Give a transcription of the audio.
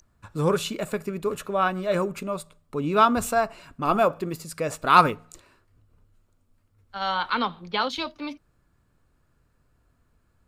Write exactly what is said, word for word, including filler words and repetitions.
zhorší efektivitu očkování a jeho účinnost? Podíváme se, máme optimistické zprávy. Uh, ano, další optimistické